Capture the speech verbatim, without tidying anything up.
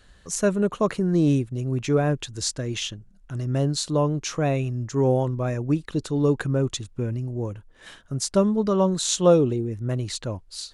At seven o'clock in the evening we drew out of the station, an immense long train drawn by a weak little locomotive burning wood, and stumbled along slowly with many stops.